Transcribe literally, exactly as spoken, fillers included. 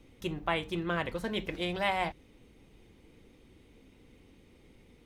กินไปกินมาเดี๋ยวก็สนิทกันเองแหละ